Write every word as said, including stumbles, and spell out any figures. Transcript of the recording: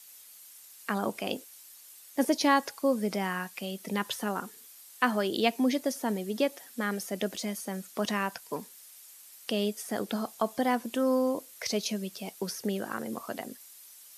Ale OK. Na začátku videa Kate napsala: Ahoj, jak můžete sami vidět, mám se dobře, jsem v pořádku. Kate se u toho opravdu křečovitě usmívá mimochodem.